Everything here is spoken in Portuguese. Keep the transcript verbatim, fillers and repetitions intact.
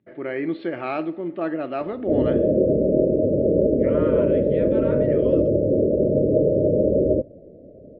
Por aí no Cerrado, quando tá agradável, é bom, né? Cara, aqui é maravilhoso.